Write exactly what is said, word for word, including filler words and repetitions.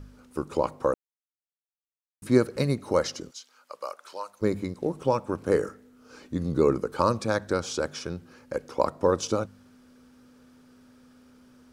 for clock parts. If you have any questions about clock making or clock repair, you can go to the Contact Us section at clock parts dot com.